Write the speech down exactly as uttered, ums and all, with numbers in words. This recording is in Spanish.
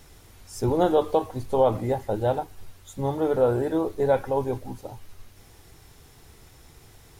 Según el doctor Cristóbal Díaz Ayala, su nombre verdadero era Claudio Cuza.